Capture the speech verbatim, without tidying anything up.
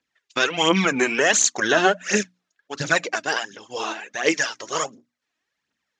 فالمهم إن الناس كلّها متفاجئة بقى اللي هو ده إيه ده، ده ضربه.